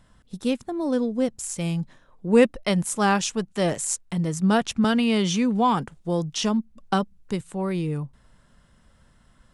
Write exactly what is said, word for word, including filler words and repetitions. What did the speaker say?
He gave them a little whip, saying, "Whip and slash with this, and as much money as you want will jump up before you."